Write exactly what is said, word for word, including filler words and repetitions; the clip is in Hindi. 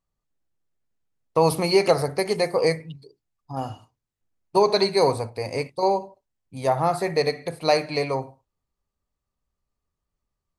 तो उसमें ये कर सकते हैं कि देखो एक, हाँ, दो तरीके हो सकते हैं। एक तो यहाँ से डायरेक्ट फ्लाइट ले लो,